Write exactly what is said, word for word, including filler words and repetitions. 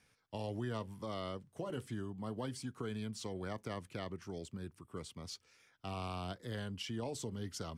Oh, we have uh, quite a few. My wife's Ukrainian, so we have to have cabbage rolls made for Christmas. Uh, and she also makes a,